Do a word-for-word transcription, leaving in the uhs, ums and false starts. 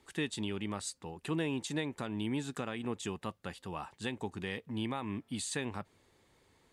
測定値によりますと、去年いちねんかんに自ら命を絶った人は全国でにまんせんはっぴゃく